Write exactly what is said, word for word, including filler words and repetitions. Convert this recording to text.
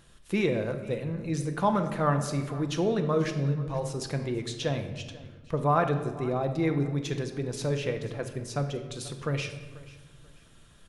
Fear, then, is the common currency for which all emotional impulses can be exchanged, provided that the idea with which it has been associated has been subject to suppression.